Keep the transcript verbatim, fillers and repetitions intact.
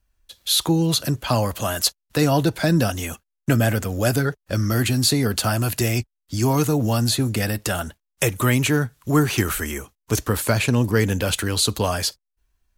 Schools and power plants, they all depend on you. No matter the weather, emergency, or time of day, you're the ones who get it done. At Grainger, we're here for you with professional-grade industrial supplies.